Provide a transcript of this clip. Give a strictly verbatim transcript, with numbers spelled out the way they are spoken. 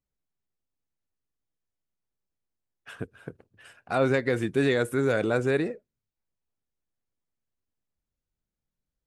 Ah, o sea que así te llegaste a ver la serie.